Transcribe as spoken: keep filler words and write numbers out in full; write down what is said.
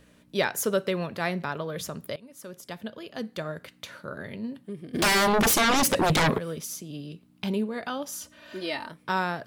Yeah, so that they won't die in battle or something. So it's definitely a dark turn. Mm-hmm. Um, the series that we don't really see anywhere else. Yeah. Uh,